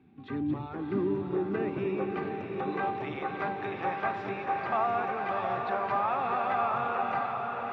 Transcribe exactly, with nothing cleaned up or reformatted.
मुझे मालूम नहीं अभी तक है हंसी और मैं जवान।